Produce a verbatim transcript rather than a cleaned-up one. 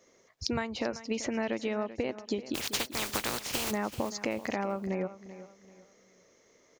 Z manželství se narodilo pět dětí včetně budoucí neapolské královny Joanny.